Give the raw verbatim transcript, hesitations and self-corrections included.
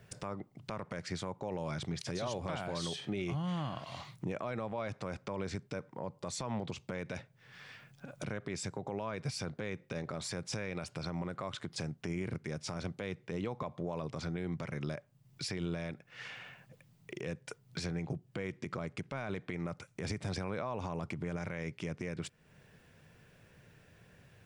tarpeeksi isoa koloa edes, mistä se jauho olisi voinut. Niin. Ja ainoa vaihtoehto oli sitten ottaa sammutuspeite, repiä se koko laite sen peitteen kanssa sieltä seinästä semmoinen kaksikymmentä senttiä irti, että sai sen peitteen joka puolelta sen ympärille silleen, että se niinku peitti kaikki päällipinnat ja sittenhän siellä oli alhaallakin vielä reikiä tietysti.